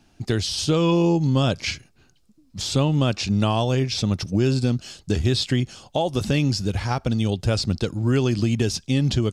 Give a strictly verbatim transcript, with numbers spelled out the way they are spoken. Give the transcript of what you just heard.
there's so much, so much knowledge, so much wisdom, the history, all the things that happen in the Old Testament that really lead us into a